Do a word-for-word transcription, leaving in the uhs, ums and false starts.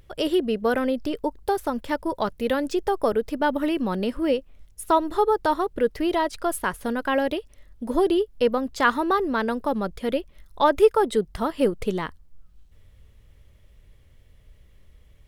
ଏହି ବିବରଣୀଟି ଉକ୍ତ ସଂଖ୍ୟାକୁ ଅତିରଞ୍ଜିତ କରୁଥିବା ଭଳି ମନେହୁଏ, ସମ୍ଭବତଃ ପୃଥ୍ୱୀରାଜଙ୍କ ଶାସନ କାଳରେ ଘୋରୀ ଏବଂ ଚାହମାନମାନଙ୍କ ମଧ୍ୟରେ ଅଧିକ ଯୁଦ୍ଧ ହେଉଥିଲା ।